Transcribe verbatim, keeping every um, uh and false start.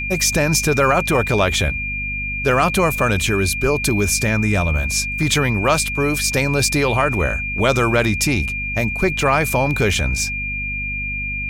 extends to their outdoor collection. Their outdoor furniture is built to withstand the elements, featuring rust-proof stainless steel hardware, weather-ready teak, and quick-dry foam cushions.